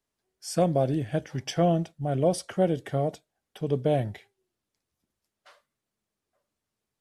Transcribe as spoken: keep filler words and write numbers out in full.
Somebody had returned my lost credit card to the bank.